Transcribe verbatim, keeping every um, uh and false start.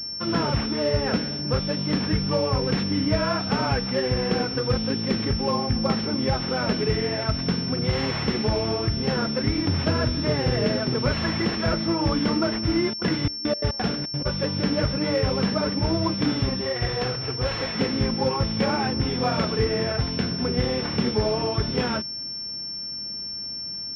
На свет, в этой гильзе иголочки я одет, в этой теплом вашим я согрет. Мне сегодня тридцать лет, в этой скажу юности привет, в этой я зрелость возьму билет, в этой не водка, не во вред. Мне сегодня